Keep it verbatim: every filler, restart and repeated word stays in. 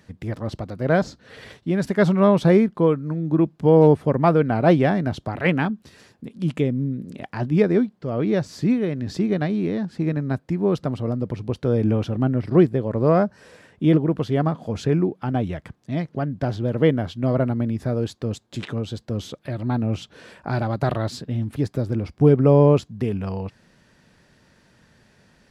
tierras patateras. Y en este caso nos vamos a ir con un grupo formado en Araya, en Asparrena, y que a día de hoy todavía siguen, siguen ahí, ¿eh? siguen en activo. Estamos hablando, por supuesto, de los hermanos Ruiz de Gordoa, y el grupo se llama Joselu Anayak. ¿eh? ¿Cuántas verbenas no habrán amenizado estos chicos, estos hermanos arabatarras en fiestas de los pueblos, de los...